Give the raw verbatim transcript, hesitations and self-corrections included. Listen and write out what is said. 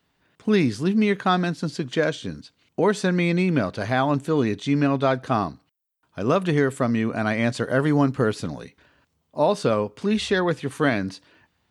Please leave me your comments and suggestions, or send me an email to hal and philly at gmail dot com. I love to hear from you, and I answer everyone personally. Also, please share with your friends,